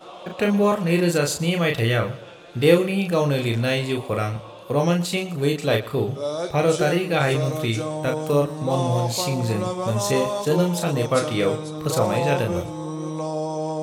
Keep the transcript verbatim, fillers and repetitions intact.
September नैरोजा स्नि मायथाइयाव, देवनि गावनो लिरनाय जिउखौरां र'मान्सिंग विथ लाइफखौ भारतारि गाहाय मन्त्रि डाक्टर मनमोहन सिंहजों मोनसे जोनोम साननि पार्टियाव फोसावनाय जादोंमोन।